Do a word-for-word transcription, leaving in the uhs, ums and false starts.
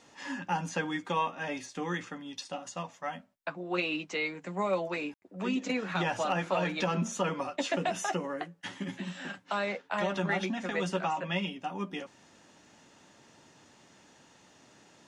And so we've got a story from you to start us off, right? We do. The royal we. We do have yes, one I've, for I've you. done so much for this story. I, I God, imagine really if it was about me. That would be a...